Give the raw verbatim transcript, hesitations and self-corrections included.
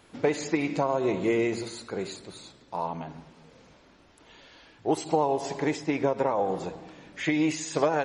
Pestītāja Jēzus Kristus. Āmen. Uzklausi, kristīgā draudze, šīs svētības